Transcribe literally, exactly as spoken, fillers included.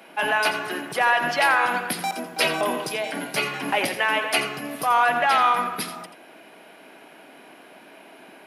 I love to Jaja. Oh yeah, I and I, Father.